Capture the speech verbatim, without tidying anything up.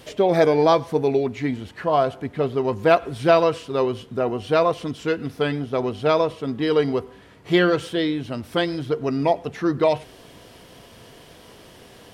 still had a love for the Lord Jesus Christ because they were zealous. They was they were zealous in certain things. They were zealous in dealing with heresies and things that were not the true gospel.